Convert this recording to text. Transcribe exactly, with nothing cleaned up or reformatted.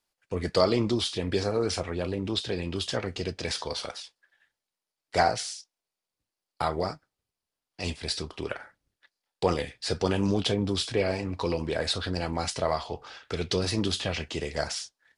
porque toda la industria, empiezas a desarrollar la industria y la industria requiere tres cosas: gas, agua e infraestructura. Ponle, se pone mucha industria en Colombia, eso genera más trabajo, pero toda esa industria requiere gas.